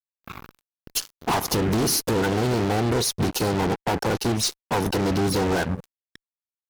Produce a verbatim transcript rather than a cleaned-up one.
After this, the remaining members became operatives of the Medusa web.